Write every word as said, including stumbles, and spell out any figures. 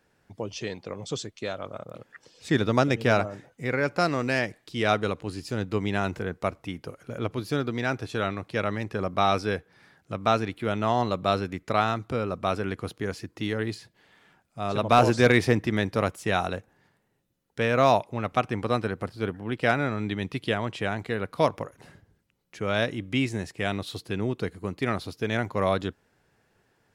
un po' il centro. Non so se è chiara la, la sì, la domanda la è chiara. Domanda. In realtà non è chi abbia la posizione dominante del partito. La, la posizione dominante ce l'hanno chiaramente la base, la base di QAnon, la base di Trump, la base delle conspiracy theories, uh, la base del risentimento razziale. Però una parte importante del partito repubblicano, non dimentichiamoci, anche la corporate, cioè i business che hanno sostenuto e che continuano a sostenere ancora oggi